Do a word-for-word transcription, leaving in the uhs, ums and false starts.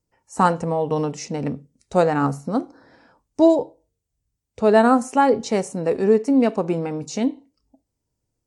santim olduğunu düşünelim toleransının. Bu toleranslar içerisinde üretim yapabilmem için